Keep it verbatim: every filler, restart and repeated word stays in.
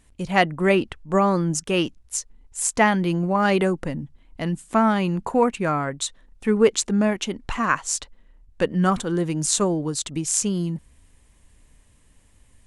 It had great bronze gates, standing wide open, and fine courtyards through which the merchant passed, but not a living soul was to be seen.